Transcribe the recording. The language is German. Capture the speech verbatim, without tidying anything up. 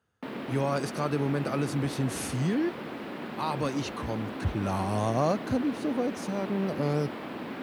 Ja, ist gerade im Moment alles ein bisschen viel, aber ich komme klar, kann ich soweit sagen. Äh